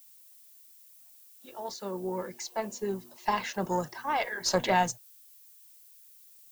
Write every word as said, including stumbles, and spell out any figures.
He also wore expensive, fashionable attire such as